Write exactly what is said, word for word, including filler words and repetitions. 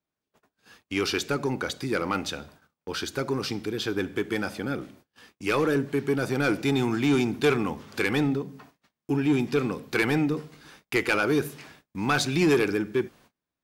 Y os está con Castilla-La Mancha, os está con los intereses del P P nacional. Y ahora el P P nacional tiene un lío interno tremendo, un lío interno tremendo, que cada vez más líderes del P P